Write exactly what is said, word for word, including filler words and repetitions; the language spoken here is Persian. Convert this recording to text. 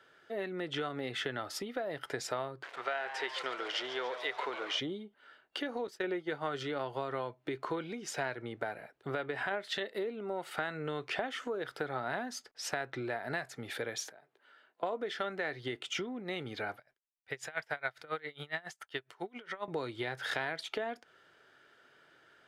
علم جامعه شناسی و اقتصاد و تکنولوژی و اکولوژی که حوصله حاجی آقا را به کلی سر میبرد و به هرچه علم و فن و کشف و اختراع است صد لعنت میفرستد. آبشان در یک جو نمی رود. پسر طرفدار این است که پول را باید خرج کرد